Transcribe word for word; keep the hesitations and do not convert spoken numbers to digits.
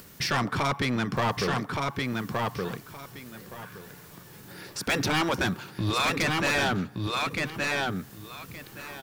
Sure, I'm copying them properly. Sure, I'm copying them properly. Copying them properly. Spend time with them. Look at them. Look at them. Look at them.